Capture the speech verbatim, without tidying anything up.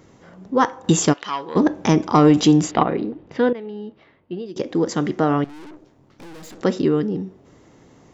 What is your power and origin story? So let me, you need to get two words from people around you and your superhero name.